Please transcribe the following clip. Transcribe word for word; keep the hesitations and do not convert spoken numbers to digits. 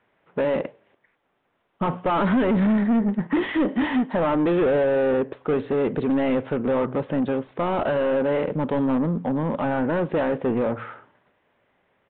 ve hasta hemen bir e, psikoloji birimine yatırılıyor Los Angeles'ta e, ve Madonna Hanım onu ara ara ziyaret ediyor.